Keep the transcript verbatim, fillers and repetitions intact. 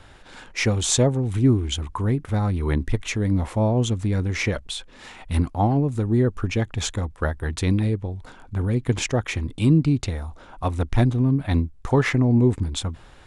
shows several views of great value in picturing the falls of the other ships, and all of the rear projectoscope records enable the reconstruction in detail of the pendulum and torsional movements of